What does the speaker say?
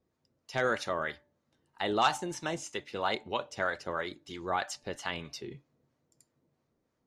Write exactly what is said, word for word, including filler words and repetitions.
Territory: A license may stipulate what territory the rights pertain to.